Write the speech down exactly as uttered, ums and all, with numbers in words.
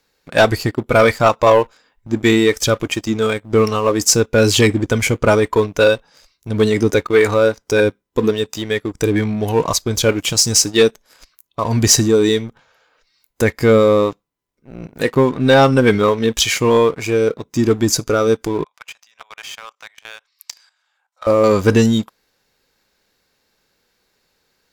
Já bych jako právě chápal, kdyby, jak třeba Pochettino, jak byl na lavice P S G, kdyby tam šel právě Conte, nebo někdo takovejhle, to je podle mě tým, jako, který by mu mohl aspoň třeba dočasně sedět a on by seděl jim, tak jako, ne, já nevím, jo, mně přišlo, že od té doby, co právě po Pochettino odešel, takže uh, vedení